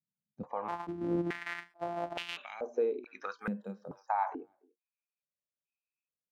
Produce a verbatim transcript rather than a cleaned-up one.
de forma base y dos metros dorsali.